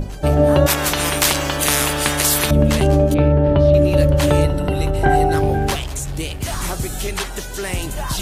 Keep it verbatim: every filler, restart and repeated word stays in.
She need a candle lit, and I'm a wax dick. I rekindle the flame.